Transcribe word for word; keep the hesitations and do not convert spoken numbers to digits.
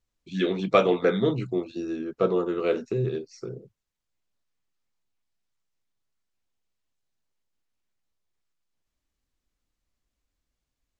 vit- on vit pas dans le même monde, du coup, on vit pas dans la même réalité. Et c'est-